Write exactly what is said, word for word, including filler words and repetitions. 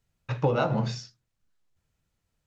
Podamos.